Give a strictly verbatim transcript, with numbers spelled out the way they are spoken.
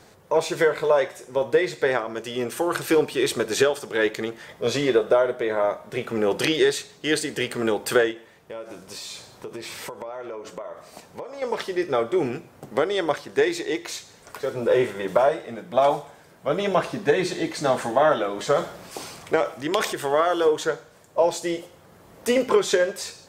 Als je vergelijkt wat deze pH met die in het vorige filmpje is met dezelfde berekening, dan zie je dat daar de pH drie komma nul drie is. Hier is die drie komma nul twee. Ja, dat is, dat is verwaarloosbaar. Wanneer mag je dit nou doen? Wanneer mag je deze x, ik zet hem er even weer bij in het blauw. Wanneer mag je deze x nou verwaarlozen? Nou, die mag je verwaarlozen als die tien procent